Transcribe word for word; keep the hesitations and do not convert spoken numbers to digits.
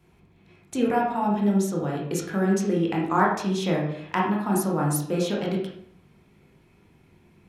Jiraporn Panomsoi is currently an art teacher at Nakhon Sawan Special Education